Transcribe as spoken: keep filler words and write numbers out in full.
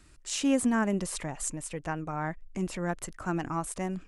"She is not in distress, Mister Dunbar," interrupted Clement Austin.